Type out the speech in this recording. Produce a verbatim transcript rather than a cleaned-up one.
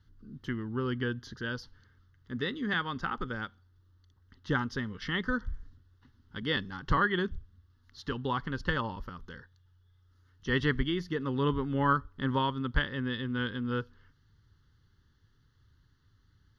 to a really good success. And then you have on top of that John Samuel Shanker. Again, not targeted. Still blocking his tail off out there. J J McGee's getting a little bit more involved in the in the in the in the